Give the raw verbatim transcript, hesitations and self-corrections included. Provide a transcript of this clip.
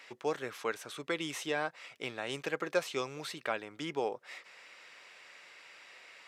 El grupo refuerza su pericia en la interpretación musical en vivo.